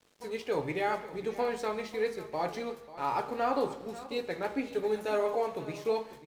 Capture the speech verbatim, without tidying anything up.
Dnešného videa. My dúfam, že sa vám dnešný recept páčil a ako náhodou skúste, tak napíšte do komentárov, ako vám to vyšlo.